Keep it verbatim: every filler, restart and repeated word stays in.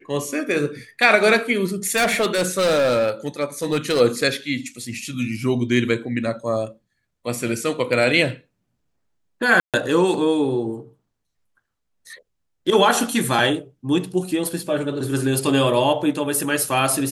Com certeza. Cara, agora que o que você achou dessa contratação do Ancelotti? Você acha que, tipo assim, o estilo de jogo dele vai combinar com a, com a seleção, com a canarinha? Eu, eu, eu acho que vai, muito porque os principais jogadores brasileiros estão na Europa, então vai ser mais fácil eles